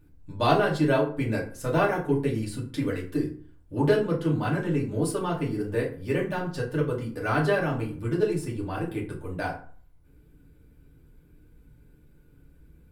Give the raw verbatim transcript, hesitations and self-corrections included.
பாலாஜி ராவ் பின்னர் சதாரா கோட்டையை சுற்றி வளைத்து, உடல் மற்றும் மனநிலை மோசமாக இருந்த இரண்டாம் சத்ரபதி ராஜாராமை விடுதலை செய்யுமாறு கேட்டுக்கொண்டார்.